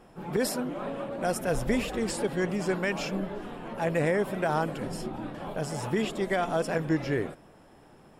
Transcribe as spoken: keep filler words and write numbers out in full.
Wissen, dass das Wichtigste für diese Menschen eine helfende Hand ist. Das ist wichtiger als ein Budget.